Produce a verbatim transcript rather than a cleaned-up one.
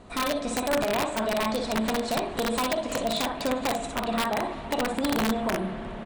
Tiring to settle the rest of their luggage and furniture, they decided to take a short tour first of the harbour that was near their new home.